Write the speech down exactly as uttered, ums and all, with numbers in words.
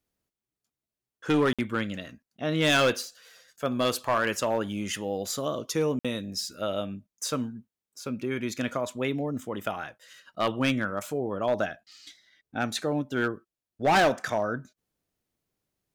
who are you bringing in? And, you know, it's, for the most part, it's all usual. So, Tillman's, um, some some dude who's going to cost way more than forty-five, a winger, a forward, all that. I'm scrolling through. Wild card.